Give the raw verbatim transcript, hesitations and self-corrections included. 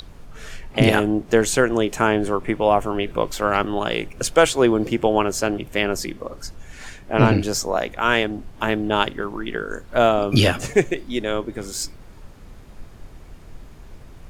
And yeah. there's certainly times where people offer me books where I'm like, especially when people want to send me fantasy books. And mm-hmm. I'm just like, I am I am not your reader. Um, yeah. you know, because